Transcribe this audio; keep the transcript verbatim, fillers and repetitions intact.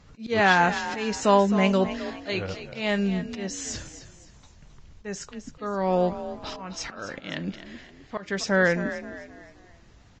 Yeah, face all mangled, like, yeah. and this this girl haunts her and tortures her, and